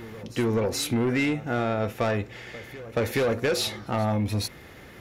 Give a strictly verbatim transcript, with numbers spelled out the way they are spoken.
do a little smoothie uh, if I if I feel like this. Um, so